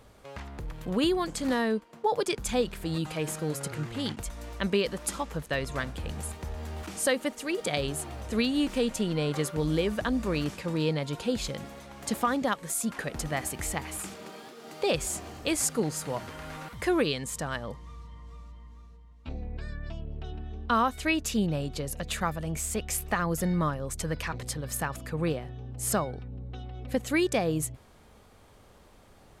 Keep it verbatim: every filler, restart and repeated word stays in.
We want to know, what would it take for U K schools to compete and be at the top of those rankings? So for three days, three U K teenagers will live and breathe Korean education to find out the secret to their success. This is School Swap, Korean style. Our three teenagers are travelling six thousand miles to the capital of South Korea, Seoul. For three days,